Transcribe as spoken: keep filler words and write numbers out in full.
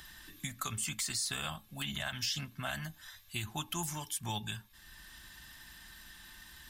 eut comme successeurs William Shinkman et Otto Wurzburg.